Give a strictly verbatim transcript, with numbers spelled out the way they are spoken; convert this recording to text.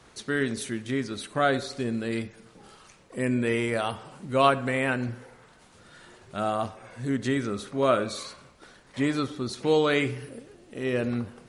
Experience through Jesus Christ in the in the uh, God-man uh, who Jesus was. Jesus was fully in